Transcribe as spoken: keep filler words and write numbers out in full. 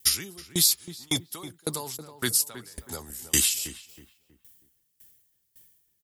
Живопись не только должна представлять нам вещи,